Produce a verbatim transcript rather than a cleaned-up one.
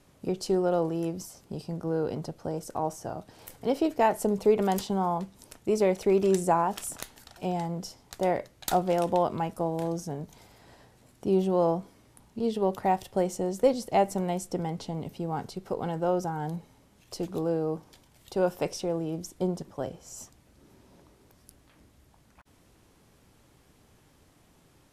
your two little leaves you can glue into place also. And if you've got some three-dimensional, these are three D Zots, and they're available at Michael's and the usual usual craft places. They just add some nice dimension if you want to put one of those on to glue, to affix your leaves into place.